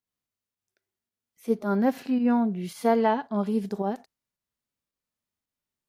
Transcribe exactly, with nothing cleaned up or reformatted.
C'est un affluent du Sala en rive droite.